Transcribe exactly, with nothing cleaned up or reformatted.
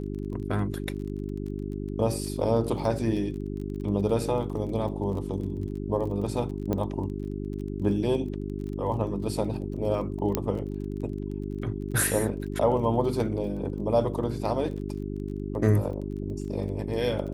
فهمتك. بس فأنا طول حياتي في المدرسة كنا بنلعب كورة في ال- برا المدرسة بنلعب كورة بالليل. روحنا المدرسة نح- نلعب كورة فاهم. يعني أول ما موضة إن ملاعب الكورة دي اتعملت، مم. كنا يعني هي